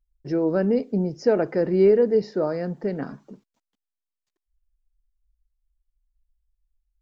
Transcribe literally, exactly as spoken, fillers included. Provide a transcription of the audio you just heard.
Giovane iniziò la carriera dei suoi antenati.